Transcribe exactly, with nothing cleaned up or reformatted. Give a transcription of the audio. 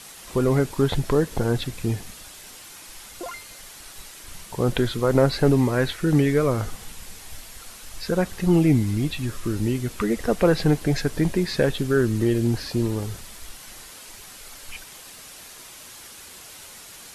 Folha é um recurso importante aqui. Enquanto isso vai nascendo mais formiga lá. Será que tem um limite de formiga? Por que que tá parecendo que tem setenta e sete vermelhas em cima, mano?